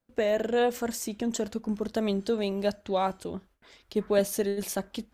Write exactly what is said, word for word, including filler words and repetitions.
per far sì che un certo comportamento venga attuato, che può essere il sacchettare